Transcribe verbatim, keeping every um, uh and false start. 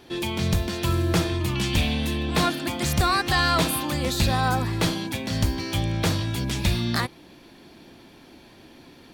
Может быть, ты что-то услышал.